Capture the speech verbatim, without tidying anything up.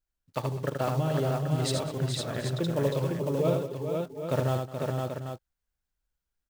tahun pertama yang bisa aku bisa. Mungkin kalau tahun kedua karena karena karena